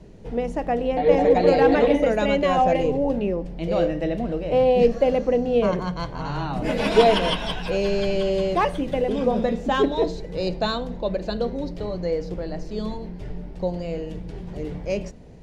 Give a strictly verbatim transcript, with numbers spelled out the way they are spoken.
Mesa Caliente Mesa es un Caliente. programa que se programa estrena que ahora en junio. ¿En dónde? ¿En Telemundo? ¿Qué? Eh, en Telepremier. Ah, bueno. Eh, Casi Telemundo. Conversamos, eh, estábamos conversando justo de su relación con el, el ex